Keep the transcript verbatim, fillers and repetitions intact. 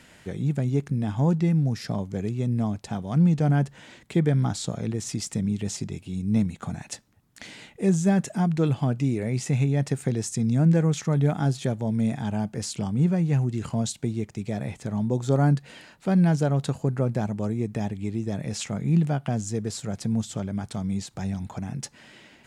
و یک نهاد مشاوره ناتوان می‌داند که به مسائل سیستمی رسیدگی نمی‌کند. عزت عبدالهادی رئیس هیئت فلسطینیان در استرالیا از جوامع عرب، اسلامی و یهودی خواست به یکدیگر احترام بگذارند و نظرات خود را درباره درگیری در اسرائیل و غزه به صورت مسالمت‌آمیز بیان کنند.